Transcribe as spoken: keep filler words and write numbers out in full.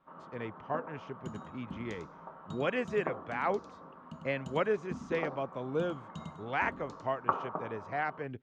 in a partnership with the P G A. What is it about, and what does this say about the LIV lack of partnership that has happened